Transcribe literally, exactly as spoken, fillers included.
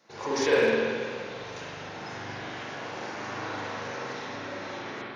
cushion